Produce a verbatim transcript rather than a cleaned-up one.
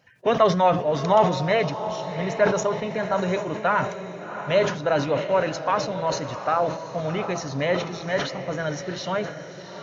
Quanto aos novos, aos novos médicos, o Ministério da Saúde tem tentado recrutar médicos Brasil afora, eles passam o nosso edital, comunicam esses médicos, os médicos estão fazendo as inscrições